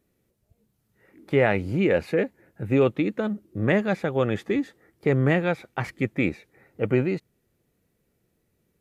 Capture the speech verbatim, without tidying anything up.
Και αγίασε διότι ήταν μέγας αγωνιστής και μέγας ασκητής, επειδή